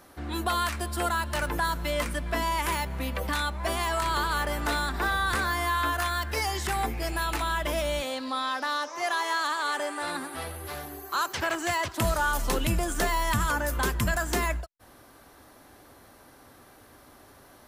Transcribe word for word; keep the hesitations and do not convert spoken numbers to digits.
बात छोरा करता पेज पे है पिठा पे वारना, यारा के शौक ना माड़े माड़ा तेरा यार ना। आखर से छोरा सोलिड से हार धाकड़ से